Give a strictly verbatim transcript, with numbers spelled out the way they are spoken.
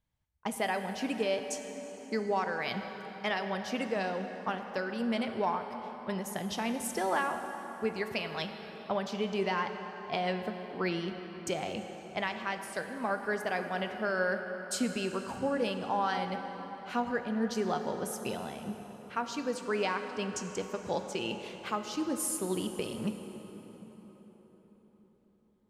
I said, I want you to get your water in, and I want you to go on a thirty minute walk when the sunshine is still out with your family. I want you to do that every day. And I had certain markers that I wanted her to be recording on how her energy level was feeling, how she was reacting to difficulty, how she was sleeping.